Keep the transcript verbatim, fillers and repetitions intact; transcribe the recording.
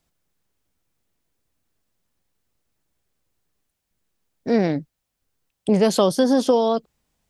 嗯，你的手势是说